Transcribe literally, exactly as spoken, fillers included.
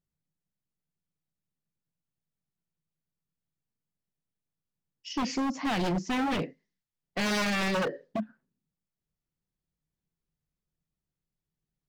是蔬菜，有香味。呃，